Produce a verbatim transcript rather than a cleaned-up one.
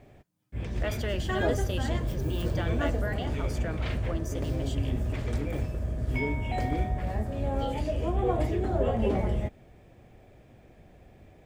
Restoration of the station is being done by Bernie Hellstrom of Boyne City, Michigan.